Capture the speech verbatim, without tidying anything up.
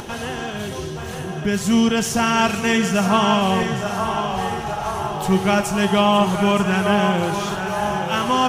به زور سر نیزه ها تو قتلگاه بردنش، اما